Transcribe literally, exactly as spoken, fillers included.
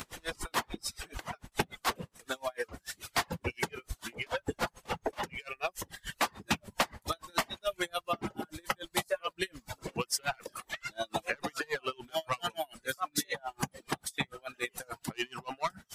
No islands. Did you get it? Did you get it? You got enough? No. But uh, you know, we have a, a little bit of problem. What's that? Uh, Every day a little bit of problem. No, no, no. There's only uh, one liter. Oh, you need one more?